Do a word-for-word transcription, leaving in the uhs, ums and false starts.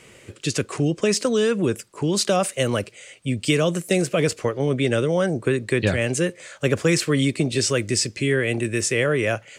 just a cool place to live with cool stuff. And like you get all the things, but I guess Portland would be another one. Good, good yeah. transit, like a place where you can just like disappear into this area